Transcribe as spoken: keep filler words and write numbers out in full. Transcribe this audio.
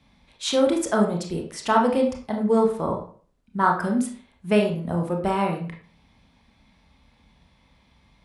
showed its owner to be extravagant and willful, Malcolm's vain and overbearing.